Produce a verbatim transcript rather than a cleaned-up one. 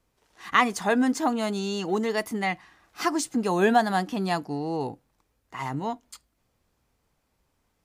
아니 젊은 청년이 오늘 같은 날 하고 싶은 게 얼마나 많겠냐고. 나야 뭐